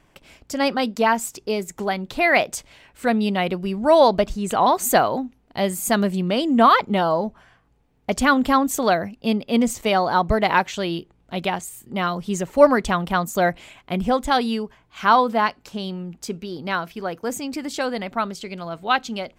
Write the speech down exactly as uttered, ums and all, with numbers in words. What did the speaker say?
Tonight, my guest is Glenn Carrott from United We Roll, but he's also, as some of you may not know, a town councillor in Innisfail, Alberta. Actually, I guess now he's a former town councillor, and he'll tell you how that came to be. Now, if you like listening to the show, then I promise you're going to love watching it.